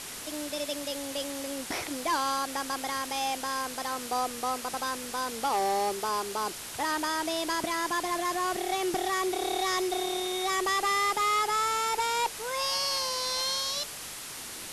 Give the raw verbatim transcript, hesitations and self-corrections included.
Ding ding ding ding ding ding dum dum bum bum bum bum bum bum bum bum bum bum bum bum bum bum be ba bra ba bra bra rim ran ran ran ba ba ba